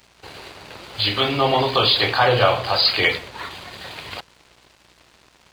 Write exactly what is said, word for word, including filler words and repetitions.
自分のものとして彼らを助け